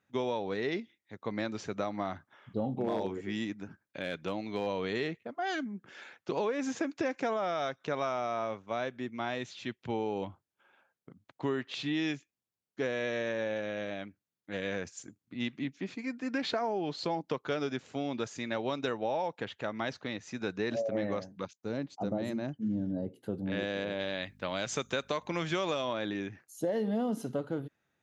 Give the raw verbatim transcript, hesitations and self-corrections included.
Go Away, recomendo você dar uma, uma ouvida. É, Don't Go Away. É mais... Oasis sempre tem aquela, aquela vibe mais tipo curtir é, é, e, e, e deixar o som tocando de fundo, assim, né? Wonderwall, que acho que é a mais conhecida deles, é, também gosto bastante, também, né? né? Que todo mundo é, então essa até toco no violão ali. Sério mesmo? Você toca